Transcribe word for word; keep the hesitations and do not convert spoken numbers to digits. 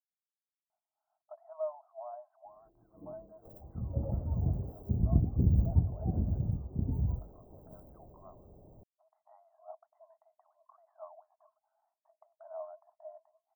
But Hillel's wise words remind us that true faith is not from physical exercise, but from spiritual growth. Each day is an opportunity to increase our wisdom, to deepen our understanding,